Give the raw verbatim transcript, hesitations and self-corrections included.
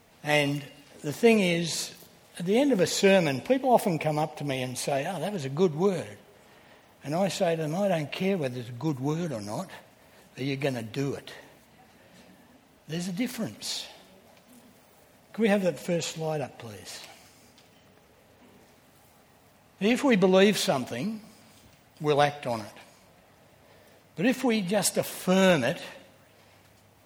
And the thing is, at the end of a sermon, people often come up to me and say, oh, that was a good word. And I say to them, I don't care whether it's a good word or not. Are you going to do it? There's a difference. Can we have that first slide up, please? If we believe something, we'll act on it. But if we just affirm it,